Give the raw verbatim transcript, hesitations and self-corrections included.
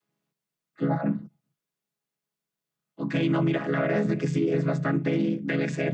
Claro. Ok, no, mira, la verdad es de que sí, es bastante, debe ser